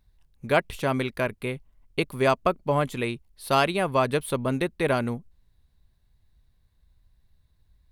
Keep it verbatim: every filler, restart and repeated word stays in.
ਗੱਠ ਸ਼ਾਮਿਲ ਕਰਕੇ ਇੱਕ ਵਿਆਪਕ ਪਹੁੰਚ ਲਈ ਸਾਰੀਆਂ ਵਾਜਬ ਸਬੰਧਿਤ ਧਿਰਾਂ ਨੂੰ